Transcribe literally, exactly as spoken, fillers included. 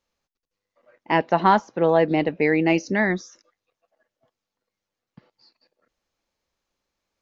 At the hospital I met a very nice nurse.